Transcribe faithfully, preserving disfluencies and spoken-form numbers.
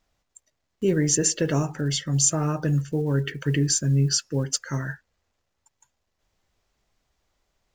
He resisted offers from Saab and Ford to produce a new sports car.